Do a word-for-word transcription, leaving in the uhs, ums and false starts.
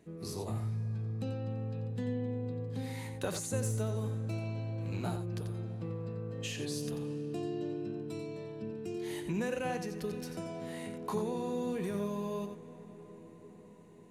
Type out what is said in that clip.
зла. Та все стало надто чисто. Не раді тут кольор.